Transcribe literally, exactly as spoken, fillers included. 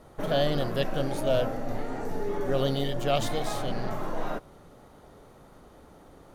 Pain and victims that really needed justice, and